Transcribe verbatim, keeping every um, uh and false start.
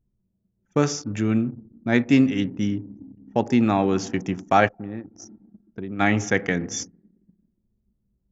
first June nineteen eighty, fourteen hours fifty-five minutes thirty-nine seconds.